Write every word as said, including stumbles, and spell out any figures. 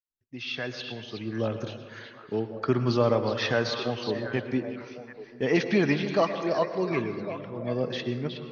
Shell sponsoru yıllardır. O kırmızı araba, Shell sponsorluk hep bir ya F bir deyince ilk aklı, aklı o geliyor. Yani. Ona da şeyim yok.